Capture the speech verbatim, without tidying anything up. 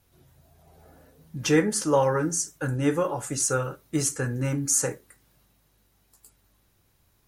James Lawrence, a naval officer, is the namesake.